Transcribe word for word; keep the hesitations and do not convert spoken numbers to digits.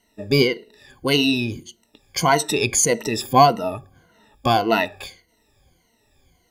bit where he tries to accept his father, but like